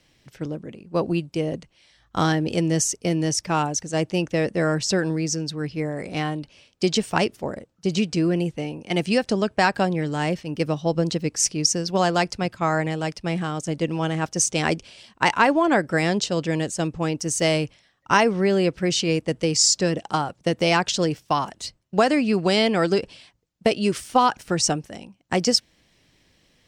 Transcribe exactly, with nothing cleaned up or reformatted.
for liberty, what we did um, in this in this cause, because I think there there are certain reasons we're here. And did you fight for it? Did you do anything? And if you have to look back on your life and give a whole bunch of excuses, well, I liked my car and I liked my house, I didn't want to have to stand. I, I, I want our grandchildren at some point to say, I really appreciate that they stood up, that they actually fought, whether you win or lose, but you fought for something. I just